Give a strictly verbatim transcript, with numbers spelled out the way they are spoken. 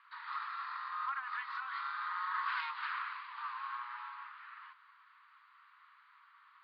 I don't think so.